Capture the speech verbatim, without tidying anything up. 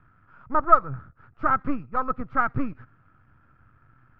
My brother, Tri-P. Y'all look at Tri-P.